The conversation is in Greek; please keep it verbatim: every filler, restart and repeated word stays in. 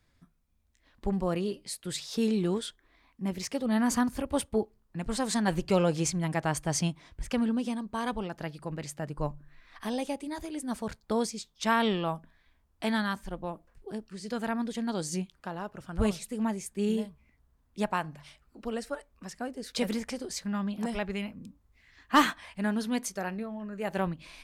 που μπορεί στους χίλιους να βρίσκεται ένας άνθρωπος που δεν προσπαθούσε να δικαιολογήσει μια κατάσταση. Πες και μιλούμε για έναν πάρα πολύ τραγικό περιστατικό. Αλλά γιατί να θέλεις να φορτώσεις κι άλλο έναν άνθρωπο που ζει το δράμα του και να το ζει. Καλά, προφανώς. Που έχει στιγματιστεί ναι. για πάντα. Πολλές φορές. Βασικά, όχι. Και βρίσκεται. Συγγνώμη, ναι. απλά επειδή είναι. Α, εννοούμε έτσι τώρα, ανοίγουν διαδρόμοι.